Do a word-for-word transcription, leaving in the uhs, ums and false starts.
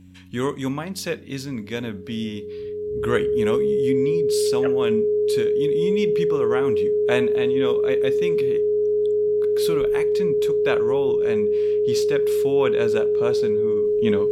Your your mindset isn't gonna be great. You know, you need someone to, you, you need people around you. And, and you know, I, I think sort of Acton took that role and he stepped forward as that person who, you know,